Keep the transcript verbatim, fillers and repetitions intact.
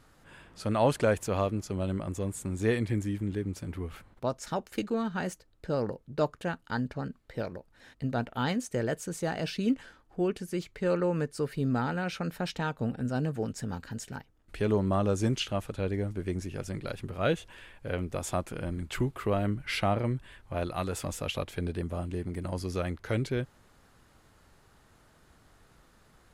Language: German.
so einen Ausgleich zu haben zu meinem ansonsten sehr intensiven Lebensentwurf. Bods Hauptfigur heißt Pirlo, Doktor Anton Pirlo. In Band eins, der letztes Jahr erschien, holte sich Pirlo mit Sophie Mahler schon Verstärkung in seine Wohnzimmerkanzlei. Pirlo und Mahler sind Strafverteidiger, bewegen sich also im gleichen Bereich. Das hat einen True-Crime-Charme, weil alles, was da stattfindet, im wahren Leben genauso sein könnte.